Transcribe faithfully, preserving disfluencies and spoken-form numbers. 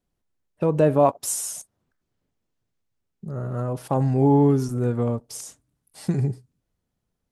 É o DevOps. Ah, o famoso DevOps.